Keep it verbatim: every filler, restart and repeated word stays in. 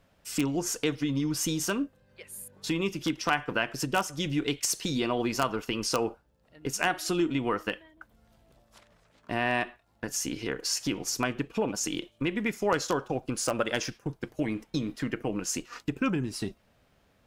fills every new season. Yes. So you need to keep track of that, because it does give you X P and all these other things, so and it's absolutely worth it. Uh, let's see here. Skills. My diplomacy. Maybe before I start talking to somebody, I should put the point into diplomacy. Diplomacy.